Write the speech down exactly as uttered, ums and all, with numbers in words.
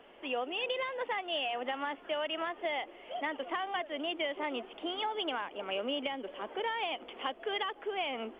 よみうりランドさんにお邪魔しております。なんとさんがつにじゅうさんにち金曜日には読売ランド桜園、桜楽園